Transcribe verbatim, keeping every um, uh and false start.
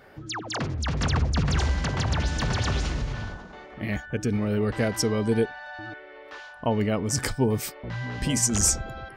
Eh, that didn't really work out so well, did it? All we got was a couple of pieces.